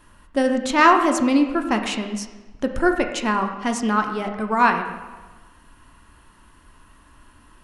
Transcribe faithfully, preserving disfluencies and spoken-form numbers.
Though the Tao has many perfections, the perfect Tao has not yet arrived.